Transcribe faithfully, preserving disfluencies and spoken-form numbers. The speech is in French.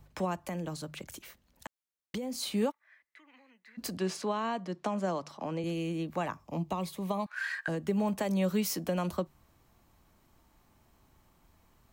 pour atteindre leurs objectifs. Bien sûr, tout le monde doute de soi de temps à autre. On est, voilà, on parle souvent euh, des montagnes russes d'un entrepreneur.